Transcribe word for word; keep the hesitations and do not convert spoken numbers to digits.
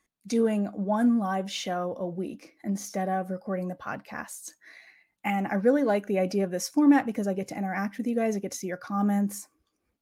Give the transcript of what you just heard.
doing one live show a week instead of recording the podcasts. And I really like the idea of this format because I get to interact with you guys. I get to see your comments.